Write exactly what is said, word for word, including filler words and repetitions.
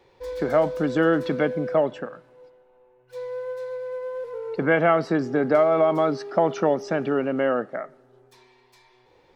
to help preserve Tibetan culture. Tibet House is the Dalai Lama's cultural center in America.